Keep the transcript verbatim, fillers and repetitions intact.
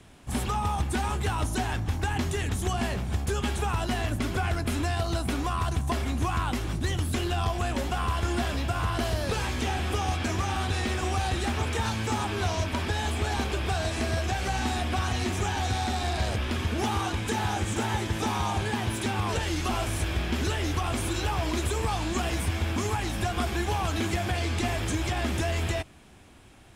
Small town gossip, that did sweat. Too much violence, the parents and elders, the motherfucking crowd. Lives so low, it won't bother anybody. Back and forth, they're running away. Yeah, broke out from low, but bills we have to pay. And everybody's ready. One, two, three, four, let's go. Leave us, leave us alone. It's your own race. We raise them up, we want you can make it, you can take it.